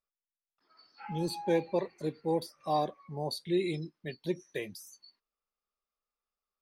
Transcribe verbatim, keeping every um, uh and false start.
Newspaper reports are mostly in metric times.